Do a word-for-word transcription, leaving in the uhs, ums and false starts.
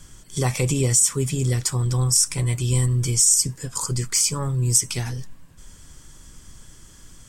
l'Acadie a suivi la tendance canadienne des superproductions musicales.